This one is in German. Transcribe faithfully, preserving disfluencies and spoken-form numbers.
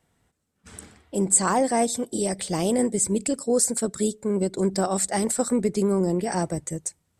In zahlreichen eher kleinen bis mittelgroßen Fabriken wird unter oft einfachen Bedingungen gearbeitet.